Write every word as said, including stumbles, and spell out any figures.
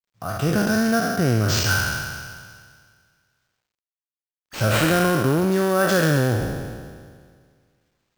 明け方になっていました。さすがの道明アジャルも